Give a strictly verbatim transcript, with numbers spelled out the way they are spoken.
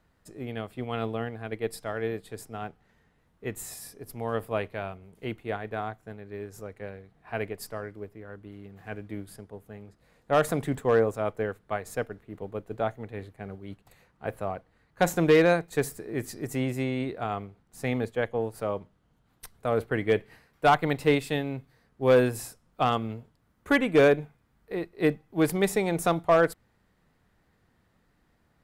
You know, if you want to learn how to get started, it's just not, it's, it's more of like um, A P I doc than it is like a how to get started with E R B and how to do simple things. There are some tutorials out there by separate people, but the documentation is kind of weak, I thought. Custom data, just it's, it's easy, um, same as Jekyll, so I thought it was pretty good. Documentation was um, pretty good. It, it was missing in some parts.